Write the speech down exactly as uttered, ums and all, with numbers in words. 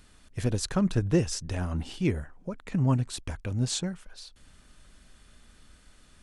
If it has come to this down here, what can one expect on the surface?